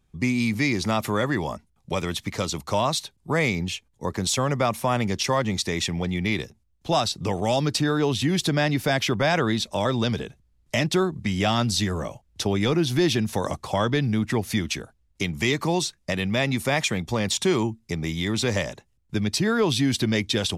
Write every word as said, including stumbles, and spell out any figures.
B E V is not for everyone, whether it's because of cost, range, or concern about finding a charging station when you need it. Plus, the raw materials used to manufacture batteries are limited. Enter Beyond Zero, Toyota's vision for a carbon-neutral future. In vehicles and in manufacturing plants, too, in the years ahead. The materials used to make just